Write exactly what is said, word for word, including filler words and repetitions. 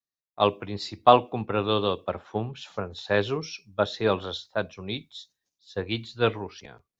El principal comprador de perfums francesos va ser els Estats Units, seguits de Rússia.